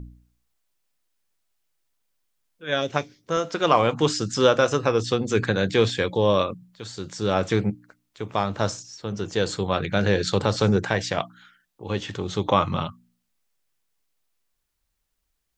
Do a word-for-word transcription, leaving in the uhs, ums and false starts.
对啊，他他这个老人不识字啊，但是他的孙子可能就学过就识字啊，就就帮他孙子借书嘛。你刚才也说他孙子太小，不会去图书馆嘛。